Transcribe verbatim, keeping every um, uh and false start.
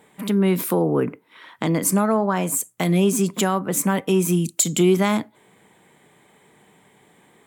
to move forward. And it's not always an easy job. It's not easy to do that.